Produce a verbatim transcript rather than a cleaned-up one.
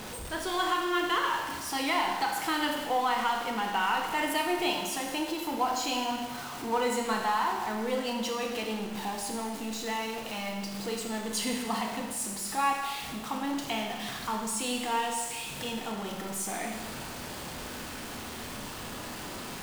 That's all I have in my bag. So yeah, that's kind of all I have in my bag. That is everything. So thank you for watching what is in my bag. I really enjoyed getting personal with you today, and please remember to like and subscribe and comment, and I will see you guys in a week or so.